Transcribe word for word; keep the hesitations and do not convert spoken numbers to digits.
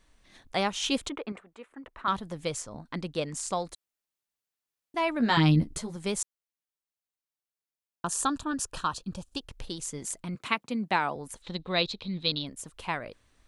They are shifted into a different part of the vessel and again salted. They remain till the vessel are sometimes cut into thick pieces and packed in barrels for the greater convenience of carriage.